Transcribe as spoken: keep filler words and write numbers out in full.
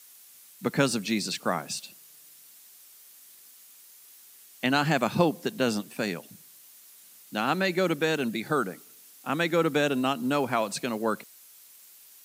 because of Jesus Christ. And I have a hope that doesn't fail. Now, I may go to bed and be hurting. I may go to bed and not know how it's going to work.